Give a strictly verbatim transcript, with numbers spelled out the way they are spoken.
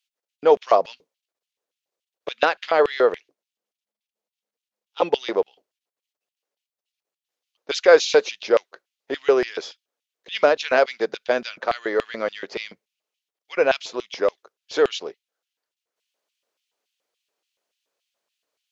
no problem. But not Kyrie Irving. Unbelievable. This guy's such a joke. He really is. Can you imagine having to depend on Kyrie Irving on your team? What an absolute joke. Seriously.